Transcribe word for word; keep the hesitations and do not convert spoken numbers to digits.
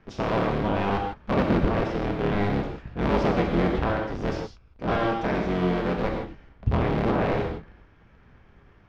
So my pricing again, and also the gear chart is this uh, crazy, like playing away.